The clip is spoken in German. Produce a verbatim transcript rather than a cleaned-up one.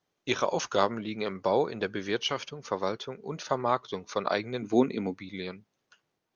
Ihre Aufgaben liegen im Bau, in der Bewirtschaftung, Verwaltung und Vermarktung von eigenen Wohnimmobilien.